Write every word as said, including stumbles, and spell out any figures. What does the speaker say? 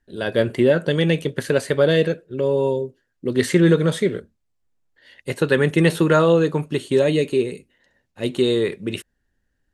La cantidad también hay que empezar a separar lo, lo que sirve y lo que no sirve. Esto también tiene su grado de complejidad ya que hay que verificar